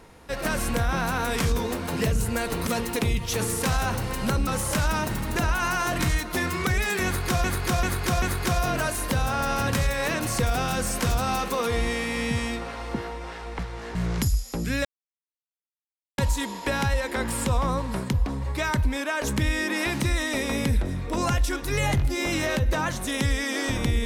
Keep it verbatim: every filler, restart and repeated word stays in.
Это знаю, для знаква три часа нам носа дарит, и мы легко, легко, легко, легко расстанемся с тобой. Для тебя я как сон, как мираж впереди, плачут летние дожди.